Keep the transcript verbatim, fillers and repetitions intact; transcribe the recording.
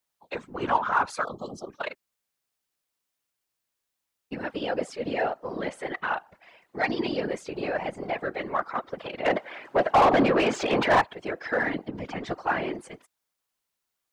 if we don't have certain things in place. You have a yoga studio, listen up. Running a yoga studio has never been more complicated. With all the new ways to interact with your current and potential clients, it's